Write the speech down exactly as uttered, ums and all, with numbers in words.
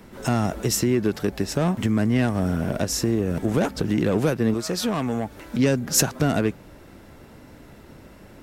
a essayé de traiter ça d'une manière assez ouverte. Il a ouvert des négociations à un moment. Il y a certains avec